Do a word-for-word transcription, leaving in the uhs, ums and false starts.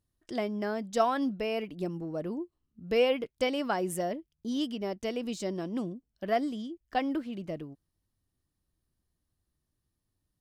ಸ್ಕಾಟ್ಲೆಂಡ್‌ನ John Baird ಎಂಬುವರು Baird televisor ಈಗಿನ television ಅನ್ನು ರಲ್ಲಿ ಕಂಡುಹಿಡಿದರು.